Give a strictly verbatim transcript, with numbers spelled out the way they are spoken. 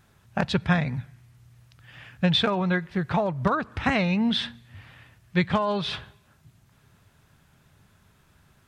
That's a pang. And so when they're, they're called birth pangs, because